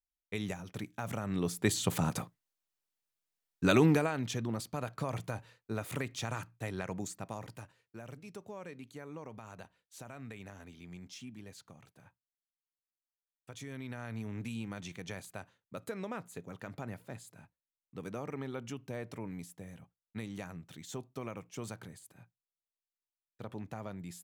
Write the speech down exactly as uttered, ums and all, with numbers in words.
e gli altri avranno lo stesso fato. La lunga lancia ed una spada corta, la freccia ratta e la robusta porta, l'ardito cuore di chi a loro bada, saran dei nani l'invincibile scorta. Facevano i nani un dì magiche gesta, battendo mazze qual campane a festa, dove dorme laggiù tetro un mistero, negli antri sotto la rocciosa cresta. Trapuntavan di